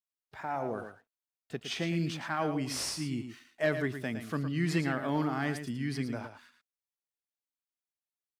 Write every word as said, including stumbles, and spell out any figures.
power to change how we see everything, from using our own eyes to using the